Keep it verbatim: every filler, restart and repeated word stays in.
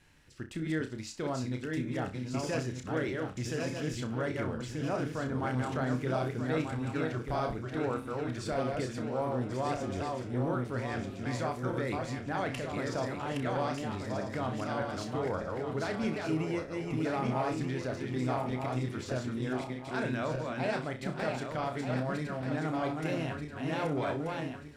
for two years, but he's still on the nicotine gum. He says it's great. He says it gives him regular. Another friend of mine was trying to get off the vape, and we gave her pod with Dorf. We decided to get some Walgreens lozenges. It worked for him. He's off the vape. Now I catch myself eyeing the lozenges like gum when I'm at the store. Would I be an idiot to get on lozenges after being off nicotine for seven years? I don't know. I have my two cups of coffee in the morning, and then I'm like, damn, now what?